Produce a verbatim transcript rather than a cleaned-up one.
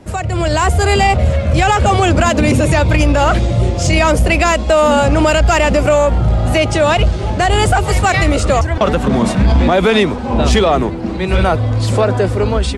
Foarte mult laserele, eu la comul bradului să se aprindă și am strigat uh, numărătoarea de vreo zece ori, dar în rest a fost foarte mișto. Foarte frumos, mai venim da. și la anul. Minunat, foarte frumos și